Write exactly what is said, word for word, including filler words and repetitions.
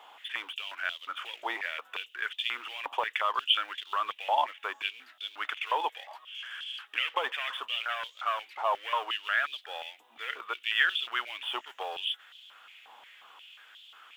teams don't have, and it's what we had, that if teams want to play coverage, then we could run the ball, and if they didn't, then we could throw the ball. You know, everybody talks about how, how, how well we ran the ball. The, the, the years that we won Super Bowls,